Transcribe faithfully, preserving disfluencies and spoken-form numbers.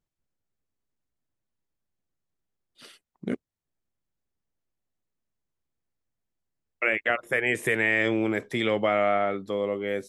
Hombre, Carcenis tiene un estilo para todo lo que es